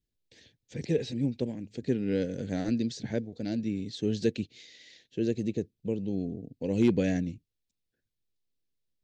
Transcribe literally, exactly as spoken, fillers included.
فاكر اساميهم طبعا، فاكر. آه، كان عندي مستر حاب، وكان عندي سويش زكي. سويش زكي دي كانت برضو رهيبه يعني.